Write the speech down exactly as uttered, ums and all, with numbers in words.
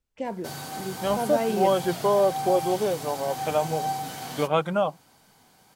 câble. Mais en fait, moi, j'ai pas trop adoré, genre, après la mort de Ragnar.